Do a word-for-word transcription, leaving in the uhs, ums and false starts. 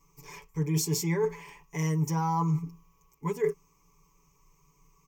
produced this year. And um, were there